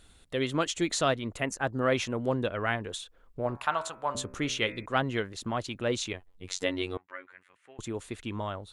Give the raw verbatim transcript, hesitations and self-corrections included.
There is much to excite intense admiration and wonder around us. One cannot at once appreciate the grandeur of this mighty glacier, extending unbroken for forty or fifty miles.